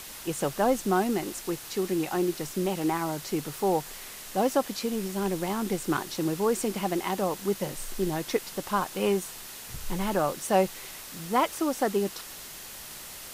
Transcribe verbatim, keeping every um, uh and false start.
yourself. Those moments with children you only just met an hour or two before, those opportunities aren't around as much, and we've always seemed to have an adult with us. You know, trip to the park, there's an adult. So that's also the